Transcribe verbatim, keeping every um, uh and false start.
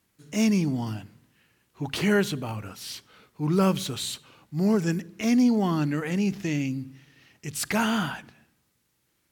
anyone who cares about us, who loves us more than anyone or anything, it's God.